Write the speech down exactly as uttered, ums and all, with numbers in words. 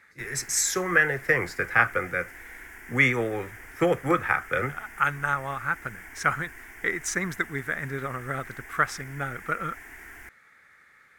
It's so many things that happened that we all thought would happen. And now are happening. So I mean, it seems that we've ended on a rather depressing note. But uh,